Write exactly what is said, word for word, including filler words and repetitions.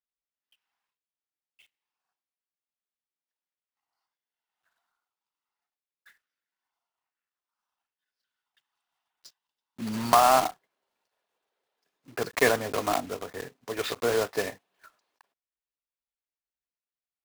Ma perché la mia domanda? Perché voglio sapere da te.